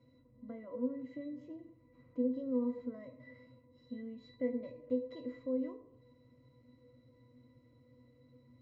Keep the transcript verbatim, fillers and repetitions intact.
buy your own fancy, thinking of like he will spend that ticket for you.